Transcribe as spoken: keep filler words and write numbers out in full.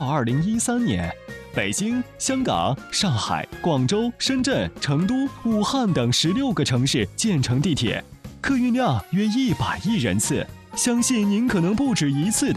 二零一三年，北京、香港、上海、广州、深圳、成都、武汉等十六个城市建成地铁，客运量约一百亿人次，相信您可能不止一次